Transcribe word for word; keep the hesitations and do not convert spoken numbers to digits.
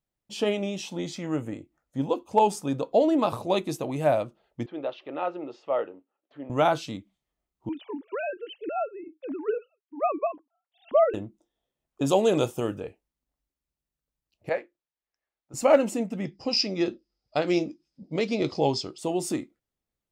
Sheni, Shlishi, Revi. If you look closely, the only machlokes that we have between the Ashkenazim and the Sfardim, between Rashi, who's from Ashkenazi, and the Rambam, Sfardim, is only on the third day. Okay? The Sfardim seem to be pushing it, I mean, making it closer. So we'll see.